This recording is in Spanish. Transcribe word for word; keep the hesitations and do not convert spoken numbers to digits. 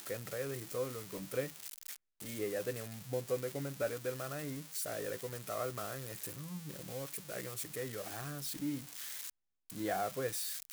busqué en redes y todo, lo encontré. Y ella tenía un montón de comentarios del man ahí. O sea, ella le comentaba al man, este, no, mi amor, qué tal, que no sé qué. Y yo, ah, sí. Y ya, pues,